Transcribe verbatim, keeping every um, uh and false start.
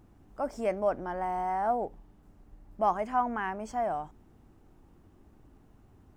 ก็เขียนบทมาแล้วบอกให้ท่องมาไม่ใช่หรอ